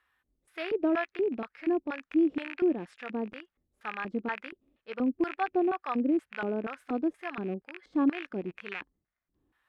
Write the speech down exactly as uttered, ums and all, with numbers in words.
ସେହି ଦଳଟି ଦକ୍ଷିଣପନ୍ଥୀ ହିନ୍ଦୁ ରାଷ୍ଟ୍ରବାଦୀ, ସମାଜବାଦୀ ଏବଂ ପୂର୍ବତନ କଂଗ୍ରେସ ଦଳର ସଦସ୍ୟମାନଙ୍କୁ ସାମିଲ କରିଥିଲା।